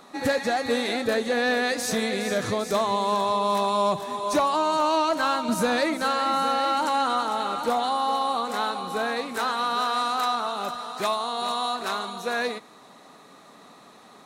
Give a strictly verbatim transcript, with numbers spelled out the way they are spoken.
جلیل شیر خدا جانم زینب جانم زینب جانم زینب